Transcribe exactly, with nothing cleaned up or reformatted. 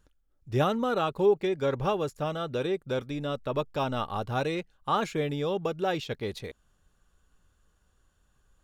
ધ્યાનમાં રાખો કે ગર્ભાવસ્થાના દરેક દર્દીના તબક્કાના આધારે આ શ્રેણીઓ બદલાઈ શકે છે.